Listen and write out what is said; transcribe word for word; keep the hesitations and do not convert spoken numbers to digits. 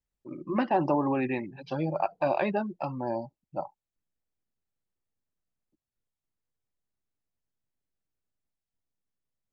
ماذا عن دور الوالدين؟ هل تغير أ- أيضا أم لا؟